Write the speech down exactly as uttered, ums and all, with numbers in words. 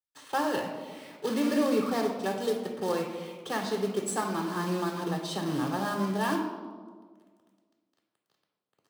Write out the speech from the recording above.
Och det beror ju självklart lite på kanske vilket sammanhang man har lärt känna varandra.